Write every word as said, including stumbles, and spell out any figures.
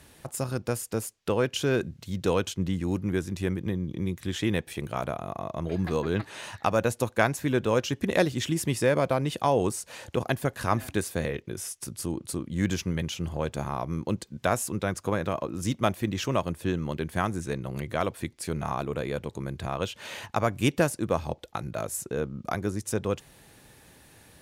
Tatsache, dass das Deutsche, die Deutschen, die Juden, wir sind hier mitten in, in den Klischeenäpfchen gerade äh, am Rumwirbeln, aber dass doch ganz viele Deutsche, ich bin ehrlich, ich schließe mich selber da nicht aus, doch ein verkrampftes Verhältnis zu, zu, zu jüdischen Menschen heute haben. Und das, und dann sieht man, finde ich, schon auch in Filmen und in Fernsehsendungen, egal ob fiktional oder eher dokumentarisch. Aber geht das überhaupt anders äh, angesichts der deutschen